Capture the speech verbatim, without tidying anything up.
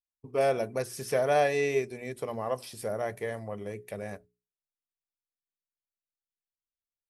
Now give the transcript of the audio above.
خد بالك بس سعرها ايه دنيته، انا معرفش سعرها كام ولا ايه الكلام.